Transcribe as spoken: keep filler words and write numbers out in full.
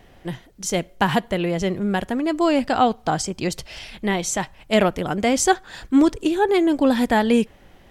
se päättely ja sen ymmärtäminen voi ehkä auttaa sit just näissä erotilanteissa. Mutta ihan ennen kuin lähdetään liikkeelle,